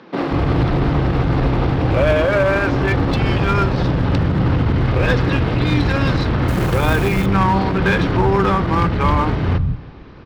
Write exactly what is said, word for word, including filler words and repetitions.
Rest in Jesus, rest in Jesus, riding on the dashboard of my car.